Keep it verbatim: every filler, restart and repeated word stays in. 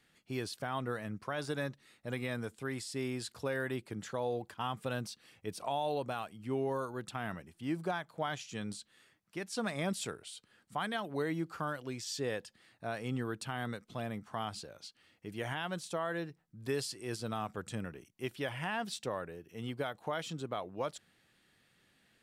He is founder and president. And again, the three C's, clarity, control, confidence. It's all about your retirement. If you've got questions, get some answers. Find out where you currently sit uh, in your retirement planning process. If you haven't started, this is an opportunity. If you have started and you've got questions about what's